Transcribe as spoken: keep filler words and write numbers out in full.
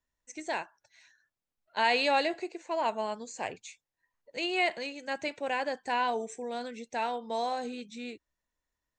pesquisar. Aí olha o que que falava lá no site. E, e na temporada tal, o fulano de tal morre de.